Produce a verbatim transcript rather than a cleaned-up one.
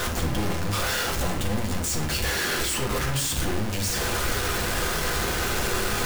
en deux mille vingt-cinq, soit plus que une